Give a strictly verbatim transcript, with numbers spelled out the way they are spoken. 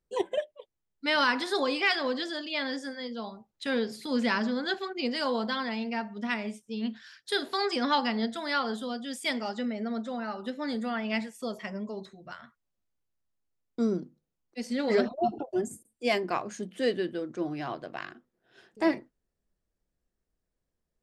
没有啊，就是我一开始我就是练的是那种就是速侠什么，这风景这个我当然应该不太行。就是风景的话，我感觉重要的说就是线稿就没那么重要，我觉得风景重要应该是色彩跟构图吧。嗯，对，其实我的。人物可能线稿是最最最重要的吧。但